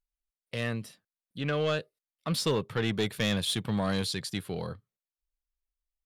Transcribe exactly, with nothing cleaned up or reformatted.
And you know what? I'm still a pretty big fan of Super Mario sixty-four.